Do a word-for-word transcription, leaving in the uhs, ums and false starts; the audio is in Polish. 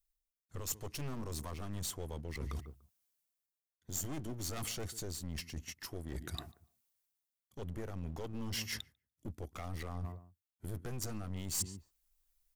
Rozpoczynam rozważanie Słowa Bożego. Zły duch zawsze chce zniszczyć człowieka. Odbiera mu godność, upokarza, wypędza na miejsce.